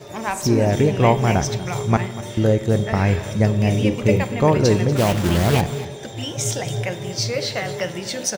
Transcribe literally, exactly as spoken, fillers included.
เสียเรียกร้องมาหนักมันเลยเกินไปยังไงยูเครนก็เลยไม่ยอมอยู่แล้วแหละ